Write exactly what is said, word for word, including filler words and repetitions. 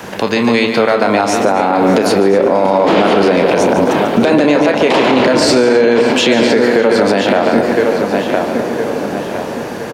Podejmuje i to Rada Miasta decyduje o nagrodzeniu prezydenta. Będę miał takie, jakie wynika z przyjętych rozwiązań prawnych.